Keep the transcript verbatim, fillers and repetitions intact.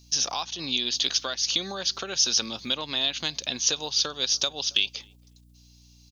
This is often used to express humorous criticism of middle management and civil service doublespeak.